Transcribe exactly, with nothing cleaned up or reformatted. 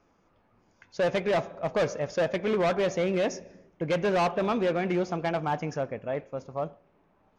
So effectively, of, of course, if, so effectively what we are saying is, to get this optimum, we are going to use some kind of matching circuit, right? First of all.